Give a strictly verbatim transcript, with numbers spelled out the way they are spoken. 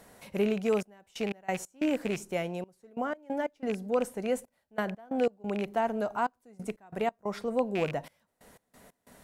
Религиозные общины России, христиане и мусульмане, начали сбор средств на данную гуманитарную акцию с декабря прошлого года.